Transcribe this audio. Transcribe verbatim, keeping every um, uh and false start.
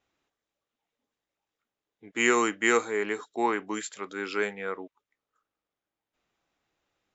белый бегая легко и быстро движение рук